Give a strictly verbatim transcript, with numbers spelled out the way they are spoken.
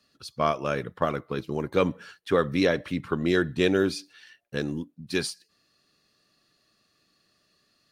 a spotlight, a product placement, want to come to our V I P premiere dinners and just